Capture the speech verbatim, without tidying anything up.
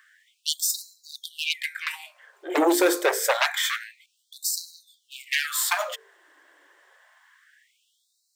loses the selection. Such